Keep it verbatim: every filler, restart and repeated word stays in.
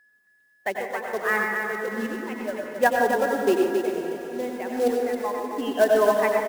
Tại cơ quan công an, Trần Hiếu khai nhận do không có đơn vị nên đã mua xe bóng T-Euro hai